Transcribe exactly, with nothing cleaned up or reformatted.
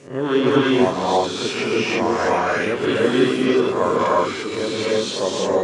Every evil thought, every field of our heart,